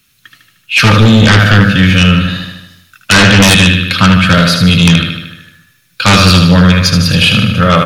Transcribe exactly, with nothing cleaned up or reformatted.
Shortly after infusion, iodinated contrast medium causes a warming sensation throughout